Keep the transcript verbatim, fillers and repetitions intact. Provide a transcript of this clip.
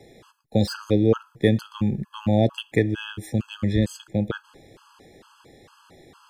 conservador dentro de uma ótica de fundo de emergência completo.